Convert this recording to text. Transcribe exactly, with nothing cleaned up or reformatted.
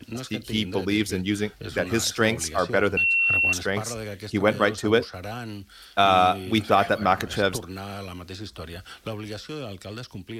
he, he believes in using that his strengths are better than strengths. He went right to it. Uh, we thought that Makhachev's